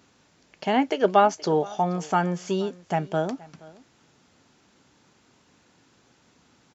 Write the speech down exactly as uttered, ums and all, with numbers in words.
Can I take a bus to Hong San See Temple?